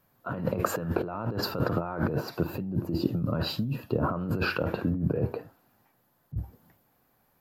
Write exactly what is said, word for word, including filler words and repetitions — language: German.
Ein Exemplar des Vertrages befindet sich im Archiv der Hansestadt Lübeck.